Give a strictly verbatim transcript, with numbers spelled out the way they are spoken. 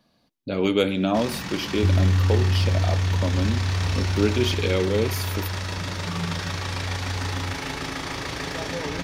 Darüber hinaus besteht ein Codeshare-Abkommen mit British Airways für